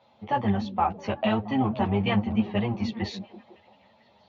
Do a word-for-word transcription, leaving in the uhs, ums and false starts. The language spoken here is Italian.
La densità dello spazio è ottenuta mediante differenti spessori.